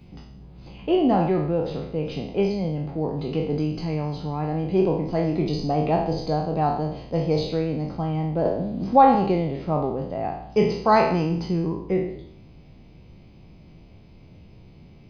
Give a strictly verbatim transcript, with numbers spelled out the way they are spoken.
Even though your books are fiction, isn't it important to get the details right? I mean, people can say you could just make up the stuff about the, the history and the Klan, but why do you get into trouble with that? It's frightening to... It,